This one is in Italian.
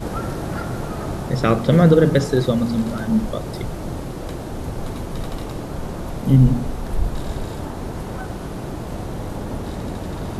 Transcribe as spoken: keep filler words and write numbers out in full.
Esatto, ma dovrebbe essere su Amazon Prime, infatti. Mm-hmm.